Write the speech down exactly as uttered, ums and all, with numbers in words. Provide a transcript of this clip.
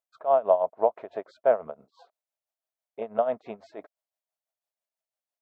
Skylark rocket experiments. In nineteen sixty,